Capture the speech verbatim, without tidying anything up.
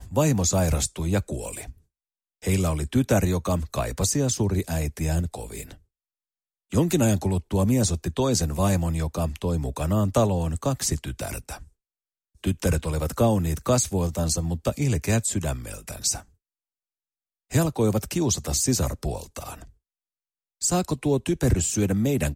Vaimo sairastui ja kuoli. Heillä oli tytär, joka kaipasi ja suri äitiään kovin. Jonkin ajan kuluttua mies otti toisen vaimon, joka toi mukanaan taloon kaksi tytärtä. Tyttäret olivat kauniit kasvoiltansa, mutta ilkeät sydämeltänsä. He alkoivat kiusata sisarpuoltaan. Saako tuo typerys syödä meidän